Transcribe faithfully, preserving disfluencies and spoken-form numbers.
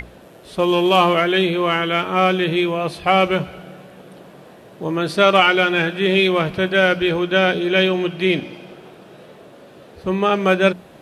صلى الله عليه وعلى آله وأصحابه ومن سار على نهجه واهتدى بهداه إلى يوم الدين. ثم أما درس